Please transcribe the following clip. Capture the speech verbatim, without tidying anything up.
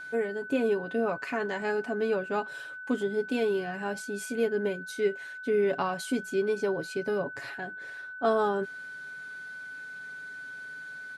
个人的电影我都有看的，还有他们有时候不只是电影啊，还有一系列的美剧，就是啊、呃续集那些我其实都有看。嗯、